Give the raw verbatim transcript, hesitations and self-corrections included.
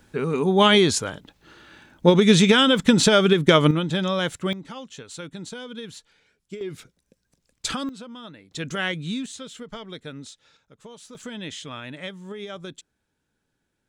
Why is that? Well, because you can't have conservative government in a left-wing culture. So conservatives give tons of money to drag useless Republicans across the finish line every other